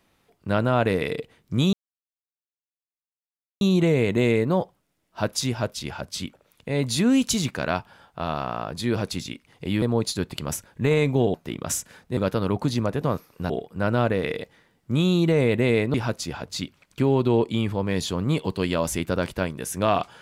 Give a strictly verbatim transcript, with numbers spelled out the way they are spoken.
ななゼロにゼロゼロのはちはちはち、えー、じゅういちじからあじゅうはちじ、えー、もう一度言ってきます。ゼロごって言います。で、夕方のろくじまでのななゼロにゼロゼロのはちはち、共同インフォメーションにお問い合わせいただきたいんですが、